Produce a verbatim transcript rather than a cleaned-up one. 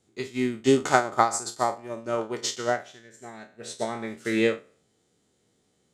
if you do come across this problem, you'll know which direction is not responding for you.